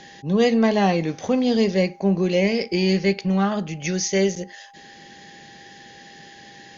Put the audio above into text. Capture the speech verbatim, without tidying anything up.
Noël Mala est le premier évêque congolais et évêque noir du diocèse